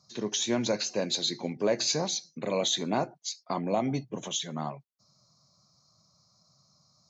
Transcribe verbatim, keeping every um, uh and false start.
Instruccions extenses i complexes relacionats amb l'àmbit professional.